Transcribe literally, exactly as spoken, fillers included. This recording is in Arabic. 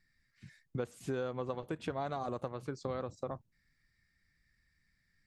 بس ما ظبطتش معانا على تفاصيل صغيرة الصراحة.